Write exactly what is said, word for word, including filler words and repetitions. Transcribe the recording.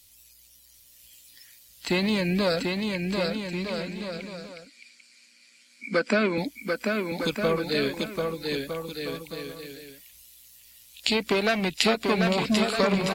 તેની અંદર તેની અંદર તેની અંદર બતાવ્યું બતાવ્યું કૃપાળુદેવ કૃપાળુદેવ કે પેલા મિથ્યાત્વ મોહથી કર્મ